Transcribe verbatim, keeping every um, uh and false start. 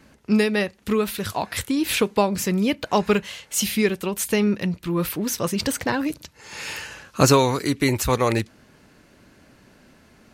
nicht mehr beruflich aktiv, schon pensioniert, aber Sie führen trotzdem einen Beruf aus. Was ist das genau heute? Also ich bin zwar noch nicht